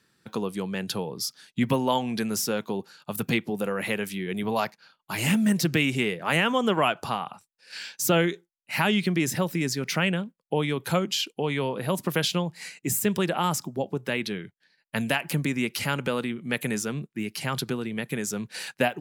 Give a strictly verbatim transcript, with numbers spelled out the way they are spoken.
circle of your mentors. You belonged in the circle of the people that are ahead of you. And you were like, I am meant to be here. I am on the right path. So how you can be as healthy as your trainer or your coach or your health professional is simply to ask, what would they do? And that can be the accountability mechanism, the accountability mechanism that